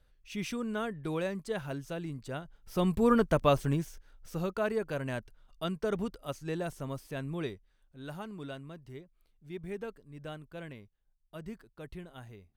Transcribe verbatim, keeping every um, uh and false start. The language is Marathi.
शिशूंना डोळ्यांच्या हालचालींच्या संपूर्ण तपासणीस सहकार्य करण्यात अंतर्भूत असलेल्या समस्यांमुळे लहान मुलांमध्ये विभेदक निदान करणे अधिक कठीण आहे.